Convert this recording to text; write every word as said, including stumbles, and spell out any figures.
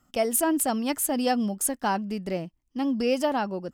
ಕೆಲ್ಸನ್ ಸಮಯಕ್ ಸರ್ಯಾಗ್ ಮುಗ್ಸಕ್ ಆಗ್ದಿದ್ರೆ ನಂಗ್ ಬೇಜಾರ್ ಆಗೋಗತ್ತೆ.